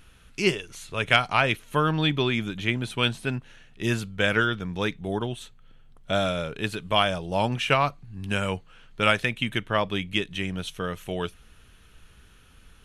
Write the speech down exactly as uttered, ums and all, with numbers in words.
is. Like, I, I firmly believe that Jameis Winston is better than Blake Bortles. Uh, is it by a long shot? No. But I think you could probably get Jameis for a fourth.